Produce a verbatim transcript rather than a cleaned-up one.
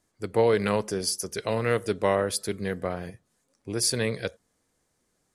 The boy noticed that the owner of the bar stood nearby, listening attentively.